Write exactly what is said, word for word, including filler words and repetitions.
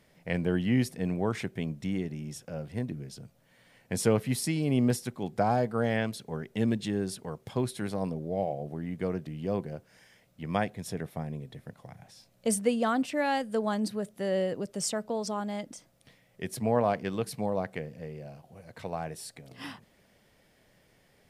and they're used in worshiping deities of Hinduism. And so if you see any mystical diagrams or images or posters on the wall where you go to do yoga, you might consider finding a different class. Is the yantra the ones with the with the circles on it? It's more like, it looks more like a, a, a kaleidoscope.